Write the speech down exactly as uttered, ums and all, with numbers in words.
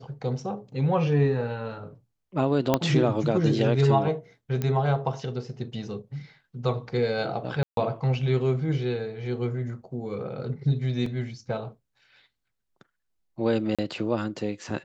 truc comme ça. Et moi, j'ai euh, Ah ouais, donc tu l'as j'ai- du coup, regardé j'ai j'ai directement. démarré, j'ai démarré à partir de cet épisode. Donc, euh, après, voilà, quand je l'ai revu, j'ai j'ai revu du coup euh, du début jusqu'à là. Ouais, mais tu vois, Hunter x